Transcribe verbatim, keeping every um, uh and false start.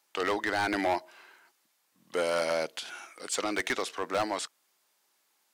toliau gyvenimo, bet atsiranda kitos problemos.